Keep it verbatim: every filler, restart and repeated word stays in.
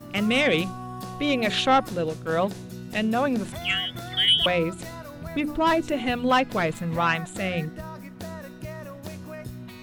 And Mary, being a sharp little girl, and knowing the ways, replied to him likewise in rhyme, saying,